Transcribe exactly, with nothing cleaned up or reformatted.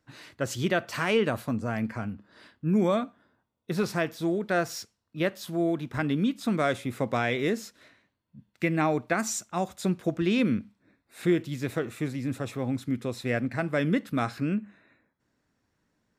dass jeder Teil davon sein kann. Nur ist es halt so, dass jetzt, wo die Pandemie zum Beispiel vorbei ist, genau das auch zum Problem für, diese, für diesen Verschwörungsmythos werden kann, weil mitmachen